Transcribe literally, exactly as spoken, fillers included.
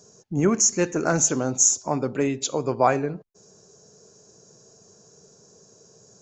Mutes little instruments on the bridge of the violin.